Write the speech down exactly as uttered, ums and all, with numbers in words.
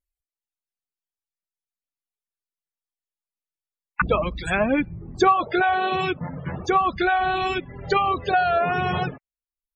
Chocolate! Chocolate! Chocolate! Chocolate!